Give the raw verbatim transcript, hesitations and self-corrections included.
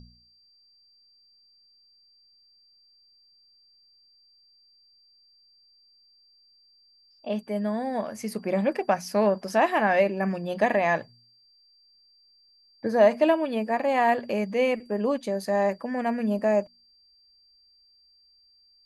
Este, no, si supieras lo que pasó, tú sabes, Anabel, la muñeca real. Tú sabes que la muñeca real es de peluche, o sea, es como una muñeca de...